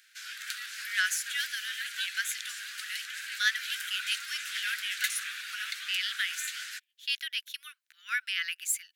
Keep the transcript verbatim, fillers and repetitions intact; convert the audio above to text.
ৰাষ্ট্ৰীয় দললৈ নিৰ্বাচিত হ'বলৈ মানুহে কেনেকৈ খেলৰ নিৰ্বাচনী সকলক তেল মাৰিছিল সেইটো দেখি মোৰ বৰ বেয়া লাগিছিল।